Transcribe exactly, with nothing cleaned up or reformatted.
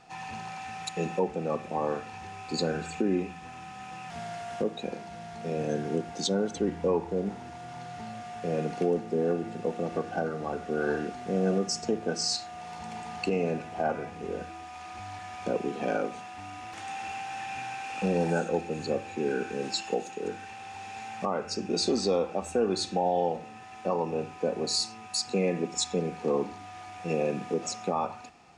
and open up our Designer three. Okay, and with Designer three open and a board there, we can open up our pattern library, and let's take a scanned pattern here that we have, and that opens up here in Sculptor. Alright, so this was a, a fairly small element that was scanned with the scanning probe, and it's got